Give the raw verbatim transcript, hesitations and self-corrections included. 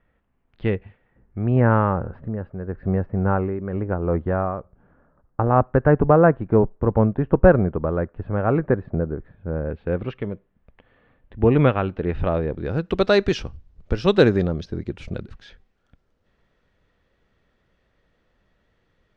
Και μία στη μία συνέντευξη, μία στην άλλη, με λίγα λόγια, αλλά πετάει το μπαλάκι και ο προπονητής το παίρνει το μπαλάκι και σε μεγαλύτερη συνέντευξη σε εύρος και με την πολύ μεγαλύτερη εφράδια που διαθέτει, το πετάει πίσω. Περισσότερη δύναμη στη δική του συνέντευξη.